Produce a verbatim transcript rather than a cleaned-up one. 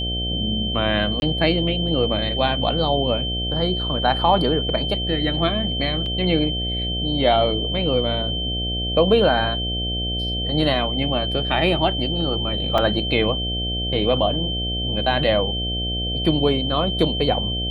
Mà mấy thấy mấy mấy người mà qua bển lâu rồi thấy người ta khó giữ được cái bản chất văn hóa Việt Nam lắm. Giống như giờ mấy người mà tôi không biết là như nào, nhưng mà tôi thấy hầu hết những người mà gọi là Việt kiều á thì qua bển người ta đều chung quy nói chung một cái giọng,